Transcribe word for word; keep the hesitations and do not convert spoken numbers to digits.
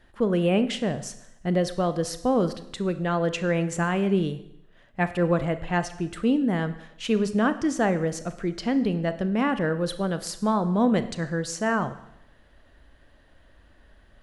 equally anxious, and as well disposed to acknowledge her anxiety. After what had passed between them, she was not desirous of pretending that the matter was one of small moment to herself.